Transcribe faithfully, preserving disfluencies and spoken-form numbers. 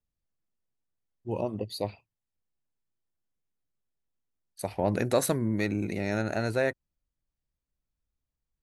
وانضف، صح. صح، وانضف. انت اصلا من ال... يعني انا انا زيك.